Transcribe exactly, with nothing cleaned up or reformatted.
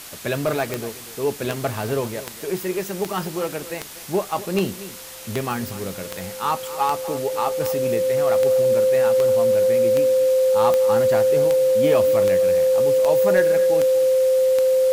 Plumber ला के दो, तो वो प्लम्बर हाजिर हो गया। तो इस तरीके से वो कहाँ से पूरा करते हैं, वो अपनी डिमांड से पूरा करते हैं। आप आपको वो आपका सीवी लेते हैं और आपको फ़ोन करते हैं, आपको इन्फॉर्म करते हैं कि जी आप आना चाहते हो, ये ऑफ़र लेटर है। अब उस ऑफ़र लेटर को